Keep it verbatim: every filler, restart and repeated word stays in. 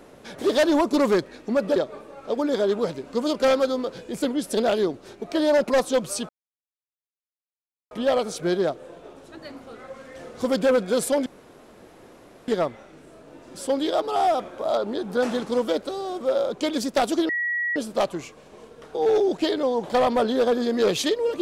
اللي غالي هو الكروفيت هما الدايه، هو اللي غالي بوحدي. الكروفيت والكرامات الانسان ما يستغنى عليهم، وكاين اللي رومبلاسيو بالسي بي راه تشبه ليها. شحال داير الكروفيت؟ دابا مية غرام مية غرام راه مية درهم ديال الكروفيت. كاين اللي تيطاعتو كاين اللي ما تيطاعتوش، وكاين كرامه اللي غاليه مية وعشرين ولكن